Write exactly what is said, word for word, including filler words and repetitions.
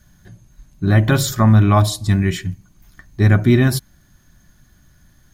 Letters from a Lost Generation: Their appearance